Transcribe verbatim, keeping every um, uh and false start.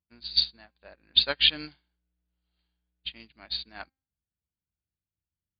snap that intersection, change my snap